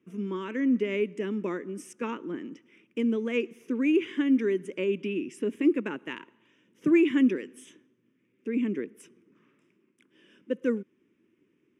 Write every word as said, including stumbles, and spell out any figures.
of modern-day Dumbarton, Scotland, in the late three hundreds A D. So think about that. three hundreds. three hundreds. But the